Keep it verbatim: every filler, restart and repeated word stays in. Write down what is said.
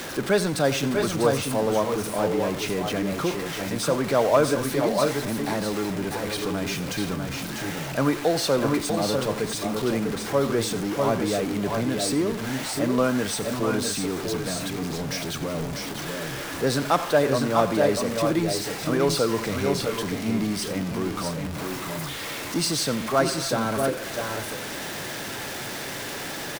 The presentation was worth a follow-up with I B A Chair Jamie Cook, and so we go over the figures and add a little bit of explanation to them. And we also look at some other topics, including the progress of the I B A Independent Seal, and learn that a Supporters Seal is about to be launched as well. There's an update on the I B A's activities, and we also look ahead to the Indies and BrewCon. This is some great data.